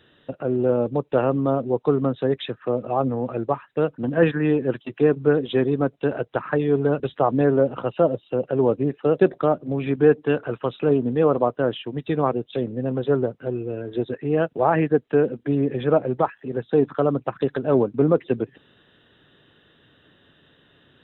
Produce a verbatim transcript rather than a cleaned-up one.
المتهم وكل من سيكشف عنه البحث من أجل ارتكاب جريمة التحيل باستعمال خصائص الوظيفة طبق موجبات الفصلين مئة وأربعة عشر و مئتين وواحد وتسعين من المجلة الجزائية، وعهدت بإجراء البحث إلى السيد قلم التحقيق الأول بالمكتب